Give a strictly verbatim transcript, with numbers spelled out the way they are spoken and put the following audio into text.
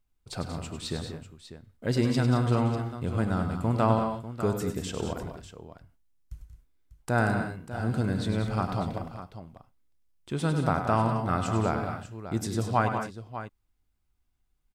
常常出现，而且印象当中也会拿美工刀割自己的手腕，但很可能是因为怕痛吧。就算是把刀拿出来，也只是划一